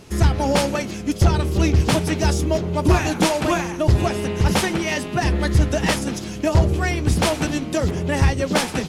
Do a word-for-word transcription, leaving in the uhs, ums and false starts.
Top my hallway, you try to flee, but you got smoke right by the doorway. No question, I send your ass back right to the essence. Your whole frame is smothered in dirt, now how you resting?